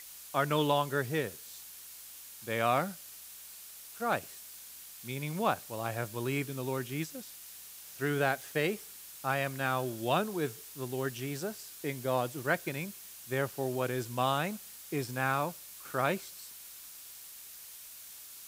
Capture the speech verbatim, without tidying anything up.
are no longer his. They are Christ. Meaning what? Well, I have believed in the Lord Jesus. Through that faith, I am now one with the Lord Jesus in God's reckoning. Therefore, what is mine is now Christ's.